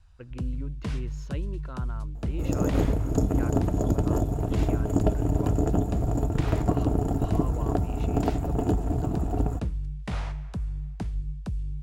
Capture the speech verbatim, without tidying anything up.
कारगिल्युद्धे सैनिकानां देशाय याज्ञवल्क्येन भावावेशेन